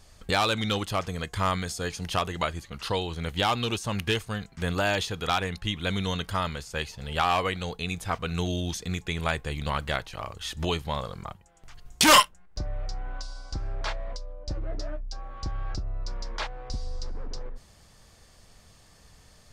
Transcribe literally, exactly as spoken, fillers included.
Y'all let me know what y'all think in the comment section. What y'all think about these controls. And if y'all notice something different than last year that I didn't peep, let me know in the comment section. And y'all already know any type of news, anything like that, you know I got y'all. It's your boy Von Lil Mouty. Jump!